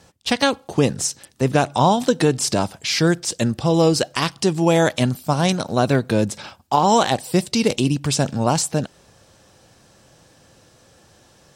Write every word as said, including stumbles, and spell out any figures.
Check out Quince. They've got all the good stuff, shirts and polos, activewear, and fine leather goods, all at fifty to eighty percent less than